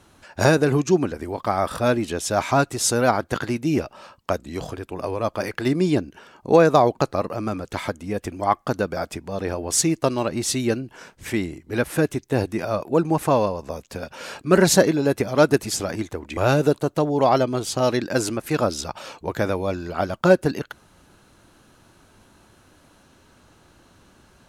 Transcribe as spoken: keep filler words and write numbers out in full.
هذا الهجوم الذي وقع خارج ساحات الصراع التقليدية قد يخلط الأوراق إقليميا ويضع قطر أمام تحديات معقدة باعتبارها وسيطا رئيسيا في ملفات التهدئة والمفاوضات. ما الرسائل التي أرادت إسرائيل توجيه هذا التطور على مسار الأزمة في غزة وكذا والعلاقات الإقليمية